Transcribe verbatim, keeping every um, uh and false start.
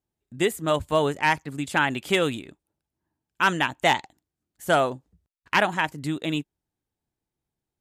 this mofo is actively trying to kill you. I'm not that. So I don't have to do anything.